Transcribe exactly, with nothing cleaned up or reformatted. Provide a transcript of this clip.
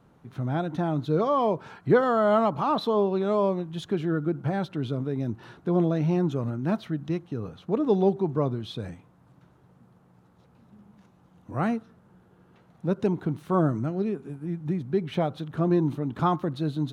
from out of town and say, oh, you're an apostle, you know, just because you're a good pastor or something, and they want to lay hands on him. That's ridiculous. What do the local brothers say? Right? Let them confirm. Now, these big shots that come in from conferences and